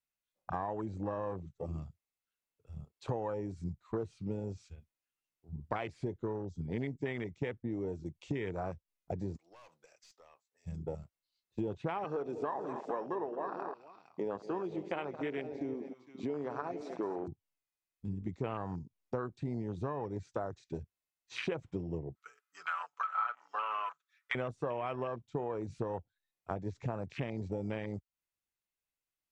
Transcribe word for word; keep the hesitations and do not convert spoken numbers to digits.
I always loved uh, uh, toys and Christmas and bicycles and anything that kept you as a kid. I, I just loved that stuff. And, uh, you know, childhood is only for a little while. You know, as soon as you kind of get into junior high school and you become thirteen years old, it starts to shift a little bit, you know. But I loved, you know, so I love toys. So I just kind of changed the name